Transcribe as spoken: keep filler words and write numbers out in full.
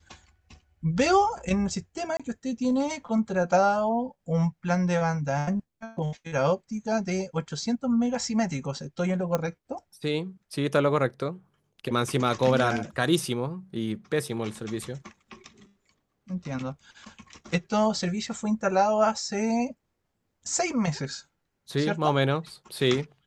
Veo en el sistema que usted tiene contratado un plan de banda ancha con fibra óptica de ochocientos megas simétricos. ¿Estoy en lo correcto? Sí, sí, está lo correcto. Que más encima cobran Ya, carísimo y pésimo el servicio. entiendo. Estos servicios fue instalado hace seis meses, Sí, más o ¿cierto? menos, sí.